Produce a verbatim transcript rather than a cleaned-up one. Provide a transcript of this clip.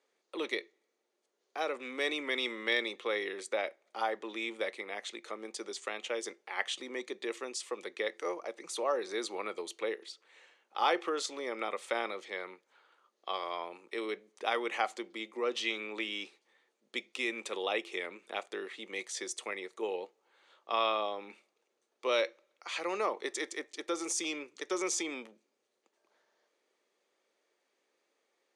look at, out of many, many, many players that I believe that can actually come into this franchise and actually make a difference from the get-go, I think Suarez is one of those players. I personally am not a fan of him. Um, it would I would have to begrudgingly begin to like him after he makes his twentieth goal. Um, but I don't know. It it it it doesn't seem it doesn't seem